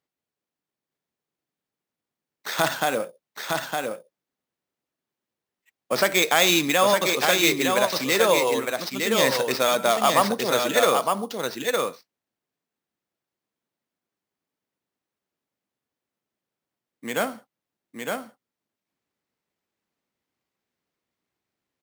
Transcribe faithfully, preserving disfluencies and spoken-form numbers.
Claro, claro. O sea que hay, mirá O vos, sea que o sea hay, que mirá el vos, o sea que brasilero, el no no brasilero, tenía esa esa no data. Ah, tenía ¿van esa muchos esa data. brasileros? ¿Van muchos brasileros? Mirá, mirá.